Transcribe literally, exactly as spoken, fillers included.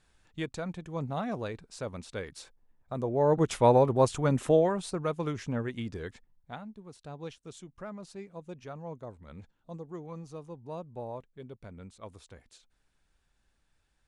He attempted to annihilate seven states, and the war which followed was to enforce the Revolutionary Edict and to establish the supremacy of the general government on the ruins of the blood-bought independence of the states.